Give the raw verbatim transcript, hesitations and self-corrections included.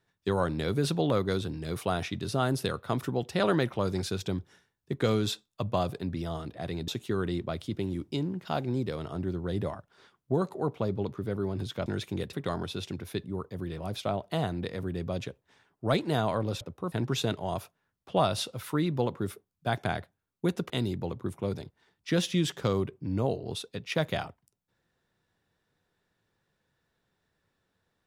There are no visible logos and no flashy designs. They are a comfortable, tailor-made clothing system that goes above and beyond, adding in security by keeping you incognito and under the radar. Work or play, Bulletproof Everyone whose customers can get the perfect armor system to fit your everyday lifestyle and everyday budget. Right now, our list the perfect ten percent off plus a free Bulletproof backpack with the any Bulletproof clothing. Just use code Knowles at checkout.